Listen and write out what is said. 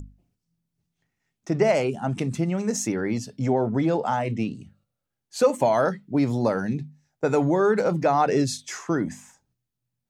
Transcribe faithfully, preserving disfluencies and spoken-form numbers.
Today, I'm continuing the series, Your Real I D. So far, we've learned that the Word of God is truth.